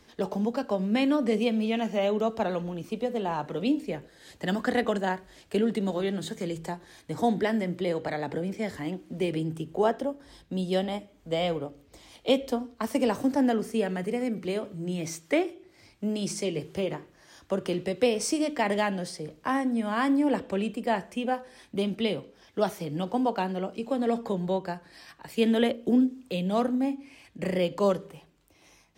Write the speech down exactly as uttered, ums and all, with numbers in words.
Los convoca con menos de diez millones de euros para los municipios de la provincia. Tenemos que recordar que el último gobierno socialista dejó un plan de empleo para la provincia de Jaén de veinticuatro millones de euros. Esto hace que la Junta de Andalucía en materia de empleo ni esté ni se le espera, porque el P P sigue cargándose año a año las políticas activas de empleo. Lo hace no convocándolos y cuando los convoca haciéndole un enorme recorte.